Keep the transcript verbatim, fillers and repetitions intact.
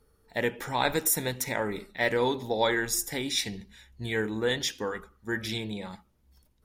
at a private cemetery at Old Lawyers Station near Lynchburg, Virginia.